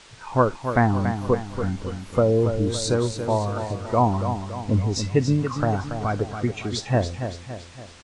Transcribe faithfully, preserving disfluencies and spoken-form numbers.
heart-bound footprint of foe who so far had gone in his hidden craft by the creature's head.